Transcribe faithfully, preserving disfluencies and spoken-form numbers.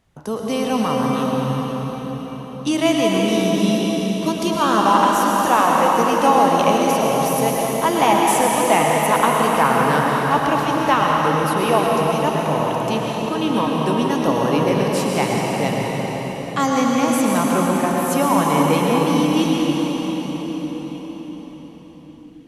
dei Romani. Il re dei Numidi continuava a sottrarre territori e risorse all'ex potenza africana, approfittando dei suoi ottimi rapporti con i nuovi dominatori dell'Occidente. All'ennesima provocazione dei Numidi,